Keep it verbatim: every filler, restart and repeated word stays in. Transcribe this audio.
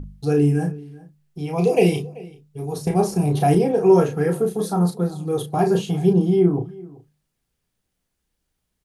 ali, né? E eu adorei. Eu gostei bastante. Aí, lógico, aí eu fui fuçar nas coisas dos meus pais, achei vinil,